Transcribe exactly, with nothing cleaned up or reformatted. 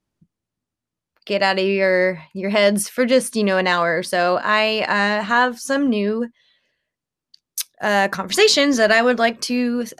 get out of your your heads for just, you know, an hour or so, I uh, have some new uh, conversations that I would like to